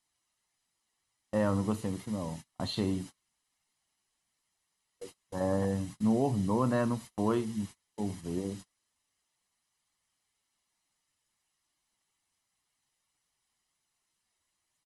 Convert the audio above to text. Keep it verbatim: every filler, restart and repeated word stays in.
É, eu não gostei muito não. Achei. É, não ornou, né? Não foi, não envolveu.